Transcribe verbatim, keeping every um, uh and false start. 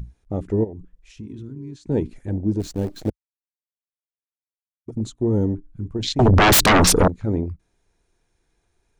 After all, she is only a snake, and with a snake, snake and squirm and proceed by stealth and cunning.